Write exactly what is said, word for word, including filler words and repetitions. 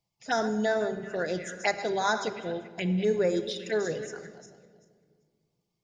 become known for its ecological and New Age tourism.